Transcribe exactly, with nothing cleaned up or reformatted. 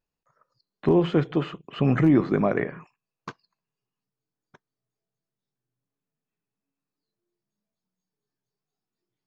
Todos estos son ríos de marea.